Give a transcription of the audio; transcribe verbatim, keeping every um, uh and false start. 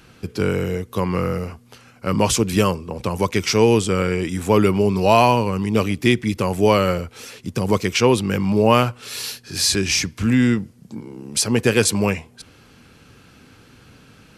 C'est euh, comme un, un morceau de viande. On t'envoie quelque chose, euh, il voit le mot noir, une minorité, puis il t'envoie, euh, il t'envoie quelque chose. Mais moi, je suis plus... ça m'intéresse moins.